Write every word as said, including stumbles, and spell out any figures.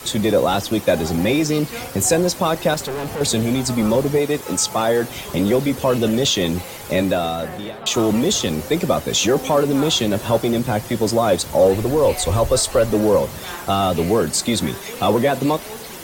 who did it last week. That is amazing. And send this podcast to one person who needs to be motivated, inspired, and you'll be part of the mission and uh, the actual mission. Think about this. You're part of the mission of helping impact people's lives all over the world. So help us spread the world, uh, the word, excuse me. Uh, we're going to have the month.